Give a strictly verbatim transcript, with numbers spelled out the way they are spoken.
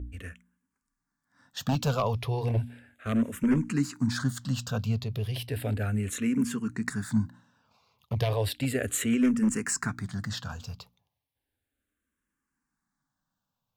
Spätere Autoren haben auf mündlich und schriftlich tradierte Berichte von Daniels Leben zurückgegriffen und daraus diese erzählenden sechs Kapitel gestaltet.